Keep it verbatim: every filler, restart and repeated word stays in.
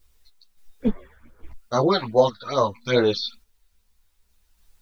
I went and walked. Oh, there it is.